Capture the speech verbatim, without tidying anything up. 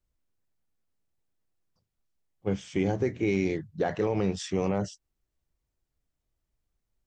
Pues fíjate que ya que lo mencionas,